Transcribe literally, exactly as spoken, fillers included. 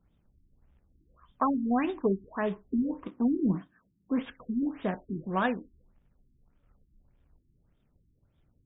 Our language has built in this concept of light.